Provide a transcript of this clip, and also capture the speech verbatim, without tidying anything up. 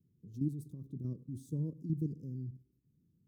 Jesus talked about, you saw even in